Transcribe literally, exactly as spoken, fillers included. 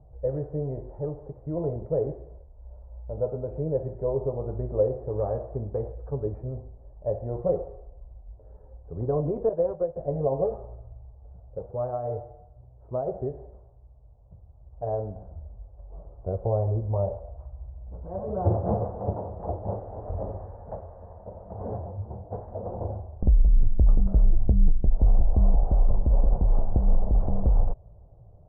everything is held securely in place, and that the machine, as it goes over the big lake, arrives in best condition at your place. So we don't need that airbag any longer. That's why I slide this, and therefore I need my family knife.